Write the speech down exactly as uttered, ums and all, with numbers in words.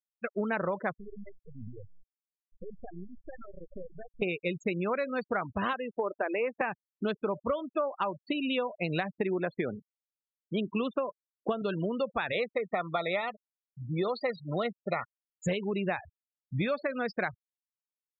una roca firme en Dios. El salmista nos recuerda que el Señor es nuestro amparo y fortaleza, nuestro pronto auxilio en las tribulaciones. Incluso cuando el mundo parece tambalear, Dios es nuestra seguridad. Dios es nuestra